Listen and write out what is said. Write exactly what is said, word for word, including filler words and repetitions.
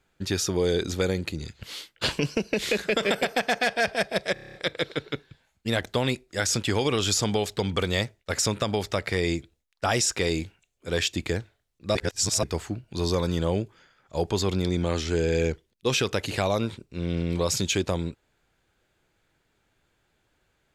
tie svoje zverenkyne. Inak Tony, ja som ti hovoril, že som bol v tom Brne, tak som tam bol v takej tajskej reštike. Dali som sa tofu so zeleninou a upozornili ma, že došiel taký chalan, vlastne čo je tam